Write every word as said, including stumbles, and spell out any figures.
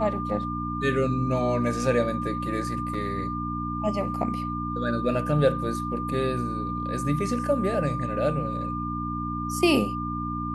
Claro, claro. Pero no necesariamente quiere decir que Haya un cambio. los vainas van a cambiar, pues porque es, es difícil cambiar en general. eh, Sí,